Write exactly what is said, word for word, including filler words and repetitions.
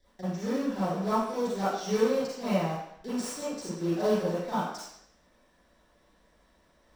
and drew her ruffled, luxuriant hair instinctively over the cut.